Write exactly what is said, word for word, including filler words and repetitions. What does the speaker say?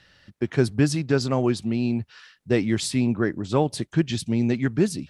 because busy doesn't always mean that you're seeing great results. It could just mean that you're busy.